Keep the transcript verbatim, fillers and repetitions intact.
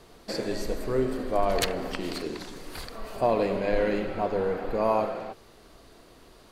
Blessed is the fruit of thy womb, Jesus. Holy Mary, Mother of God,